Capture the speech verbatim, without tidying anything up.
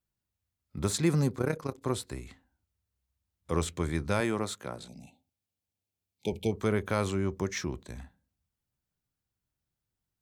Дослівний переклад простий. Розповідаю розказані. Тобто переказую почуте.